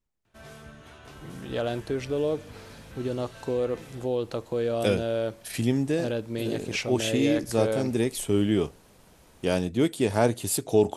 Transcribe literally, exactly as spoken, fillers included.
jelentős dolog. Ugyanakkor voltak olyan evet. Filmde eredmények is, o şeyi zaten direkt söylüyor. Yani diyor ki herkesi korkutuyor.